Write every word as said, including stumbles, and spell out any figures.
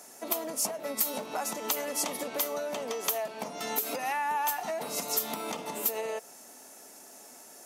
Step into the plastic and it seems to be willing. Is that the best?